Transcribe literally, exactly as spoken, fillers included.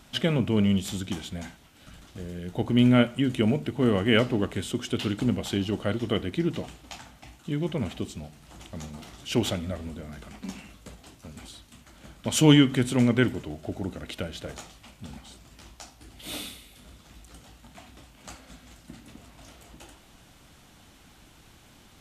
試験の導入に続きですね、えー、国民が勇気を持って声を上げ、野党が結束して取り組めば政治を変えることができるということの一つのあの勝算になるのではないかなと思います。まあ、そういう結論が出ることを心から期待したいと思います。